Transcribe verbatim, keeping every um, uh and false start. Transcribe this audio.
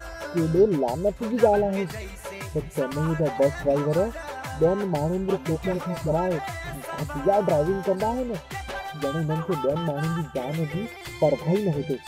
केॾो लानत जी ॻाल्हि आहे त चेन्नई जा बस ड्राइवर ॿियनि माण्हुनि जे पेट्रोल खां सवाइ घटिया ड्राइविंग कंदा आहिनि ॼण उन्हनि खे ॿियनि माण्हुनि जी जान जी परवाह ई न हुजे।